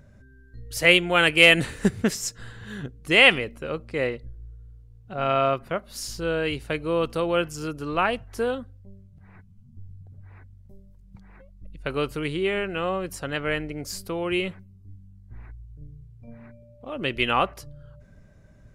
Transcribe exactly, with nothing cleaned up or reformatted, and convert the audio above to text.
Same one again. Damn it. Okay. Uh, perhaps uh, if I go towards the light. Uh, if I go through here, no, it's a never-ending story. Or maybe not.